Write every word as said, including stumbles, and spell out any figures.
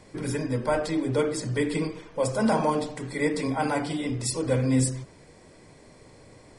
within the party without its backing was tantamount to creating anarchy and disorderliness.